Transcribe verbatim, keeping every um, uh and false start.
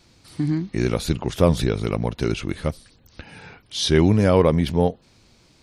uh-huh. y de las circunstancias de la muerte de su hija, se une ahora mismo